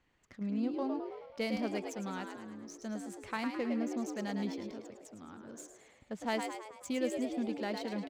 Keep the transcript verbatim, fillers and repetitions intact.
Diskriminierung, der intersektional sein muss. Denn es ist kein Feminismus, wenn er nicht intersektional ist. Das heißt, Ziel ist nicht nur die Gleichstellung